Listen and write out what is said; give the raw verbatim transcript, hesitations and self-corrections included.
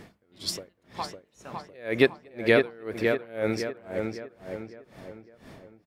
It was just like, just like yeah, get together with the other hands.